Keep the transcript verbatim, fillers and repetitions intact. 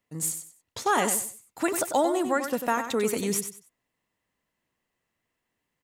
Plus, Quince only works with factories that use